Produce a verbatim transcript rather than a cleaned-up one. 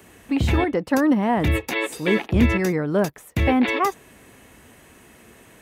Be sure to turn heads. Sleek interior looks. Fantastic.